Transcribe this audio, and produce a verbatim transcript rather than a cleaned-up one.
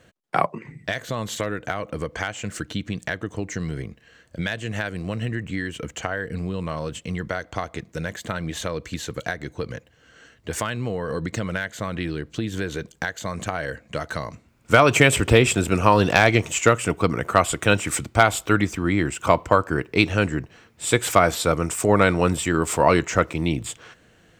out. Axon started out of a passion for keeping agriculture moving. Imagine having one hundred years of tire and wheel knowledge in your back pocket the next time you sell a piece of ag equipment. To find more or become an Axon dealer, please visit axon tire dot com. Valley Transportation has been hauling ag and construction equipment across the country for the past thirty-three years. Call Parker at eight hundred, six five seven, four nine one zero for all your trucking needs.